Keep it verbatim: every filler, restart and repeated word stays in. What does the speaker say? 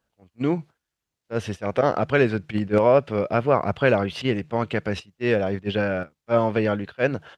contre nous. Ça, c'est certain. Après, les autres pays d'Europe, euh, à voir. Après, la Russie, elle n'est pas en capacité, elle arrive déjà pas à envahir l'Ukraine.